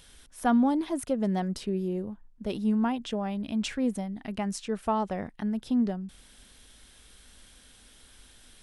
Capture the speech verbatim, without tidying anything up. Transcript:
Someone has given them to you, that you might join in treason against your father and the kingdom.